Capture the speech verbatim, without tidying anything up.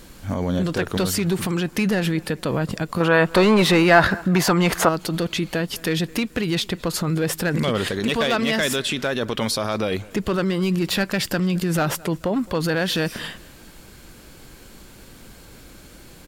Alebo no tak to si dúfam, že ty dáš vytetovať. Akože to nie je, že ja by som nechcela to dočítať. To je, že ty prídeš tie posledné dve strany. Dobre, tak nechaj, mňa, nechaj dočítať a potom sa hádaj. Ty podľa mňa niekde čakáš tam niekde za stĺpom, pozeráš, že